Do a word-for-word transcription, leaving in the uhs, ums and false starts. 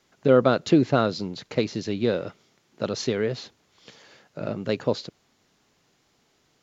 There are about two thousand cases a year that are serious. Um, they cost